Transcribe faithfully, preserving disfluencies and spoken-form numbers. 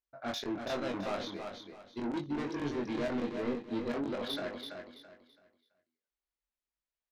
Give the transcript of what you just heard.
assentada en base, de vuit metres de diàmetre i deu d'alçària.